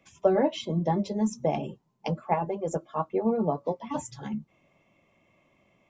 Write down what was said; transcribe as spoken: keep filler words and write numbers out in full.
flourish in Dungeness Bay, and crabbing is a popular local pastime.